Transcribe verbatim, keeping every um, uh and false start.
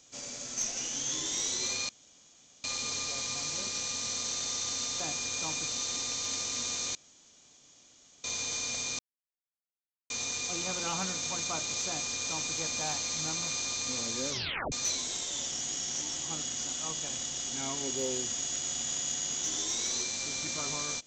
Okay, stop it. Oh, you have it at one hundred twenty-five percent. Don't forget that, remember? Oh, yeah. one hundred percent, okay. Now we'll go sixty-five hundred.